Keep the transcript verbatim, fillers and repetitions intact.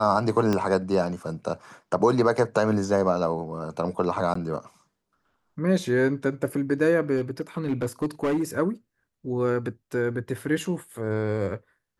عندي كل الحاجات دي يعني. فانت طب قول لي بقى كده بتعمل ازاي بقى لو طالما كل حاجه عندي بقى. ماشي. انت انت في البداية ب- بتطحن البسكوت كويس قوي، وبتفرشه في